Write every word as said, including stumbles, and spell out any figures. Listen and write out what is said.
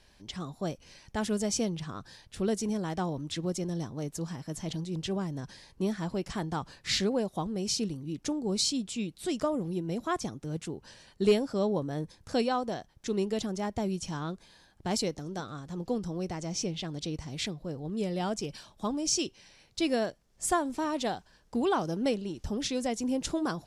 演唱会，到时候在现场，除了今天来到我们直播间的两位祖海和蔡成俊之外呢，您还会看到十位黄梅戏领域中国戏剧最高荣誉梅花奖得主，联合我们特邀的著名歌唱家戴玉强、白雪等等啊，他们共同为大家献上的这一台盛会。我们也了解黄梅戏这个散发着古老的魅力，同时又在今天充满